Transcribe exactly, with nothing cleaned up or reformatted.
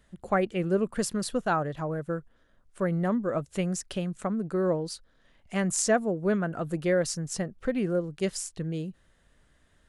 Quite a little Christmas without it, however, for a number of things came from the girls, and several women of the garrison sent pretty little gifts to me.